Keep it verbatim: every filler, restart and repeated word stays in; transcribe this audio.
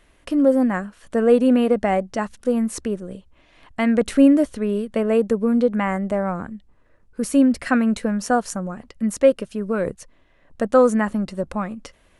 was enough. The lady made a bed deftly and speedily, and between the three they laid the wounded man thereon, who seemed coming to himself somewhat, and spake a few words, but those nothing to the point.